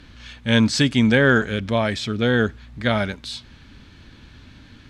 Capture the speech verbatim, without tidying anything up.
and seeking their advice or their guidance.